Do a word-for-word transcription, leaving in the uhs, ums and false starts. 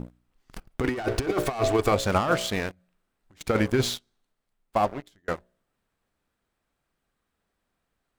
But he identifies with us in our sin. We studied this five weeks ago.